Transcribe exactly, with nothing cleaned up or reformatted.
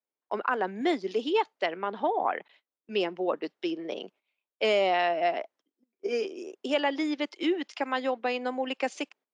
om alla möjligheter man har med en vårdutbildning. Eh, hela livet ut kan man jobba inom olika sektorer.